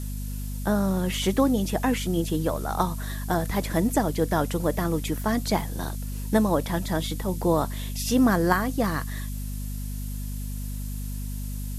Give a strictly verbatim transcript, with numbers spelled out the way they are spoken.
呃，十多年前、二十年前有了哦。呃，他很早就到中国大陆去发展了。那么我常常是透过喜马拉雅